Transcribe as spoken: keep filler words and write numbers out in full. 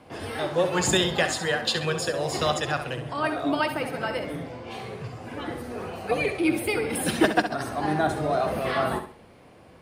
Uh, what was the guest reaction once it all started happening? I, my face went like this. Are you, are you serious? I mean, that's right up there, really.